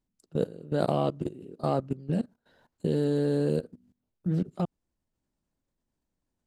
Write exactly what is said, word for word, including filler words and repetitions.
ve, ve abi abimle. Ee,